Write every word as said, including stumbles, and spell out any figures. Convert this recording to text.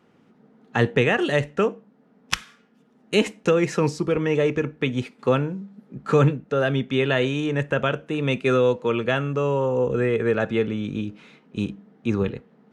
Al pegarle a esto, esto hizo un super mega hiper pellizcón con toda mi piel ahí en esta parte y me quedó colgando de, de la piel y, y, y, y duele.